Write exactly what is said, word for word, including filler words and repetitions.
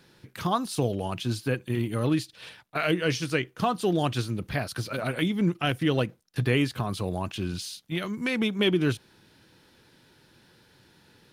console launches that, or at least I, I should say console launches in the past, because I, I even I feel like today's console launches, you know, maybe maybe there's